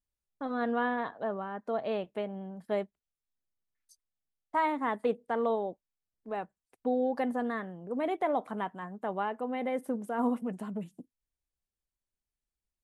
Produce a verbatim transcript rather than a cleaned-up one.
ประมาณว่าแบบว่าตัวเอกเป็นเคยใช่ค่ะติดตลกแบบปูกันสนั่นก็ไม่ได้ตลกขนาดนั้นแต่ว่าก็ไม่ได้ซึมเศร้าเหมือนจอห์นวิก